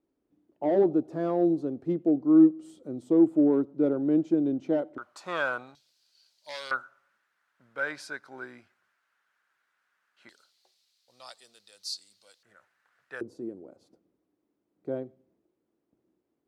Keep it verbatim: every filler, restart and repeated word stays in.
all of the towns and people groups and so forth that are mentioned in chapter ten are basically here. Well, not in the Dead Sea, but, you know, Dead Sea and west. Okay?